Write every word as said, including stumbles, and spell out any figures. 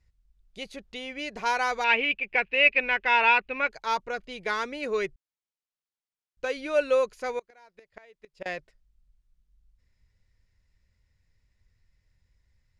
किछु टीवी धारावाहिक कतेक नकारात्मक आ प्रतिगामी होइत तैयो लोकसभ ओकरा देखैत छथि।